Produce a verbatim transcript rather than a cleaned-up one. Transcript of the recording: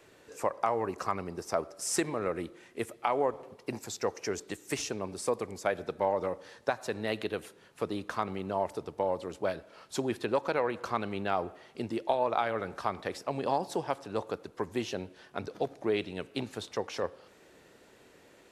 for our economy in the south. Similarly, if our infrastructure is deficient on the southern side of the border, that's a negative for the economy north of the border as well. So we have to look at our economy now in the all-Ireland context, and we also have to look at the provision and the upgrading of infrastructure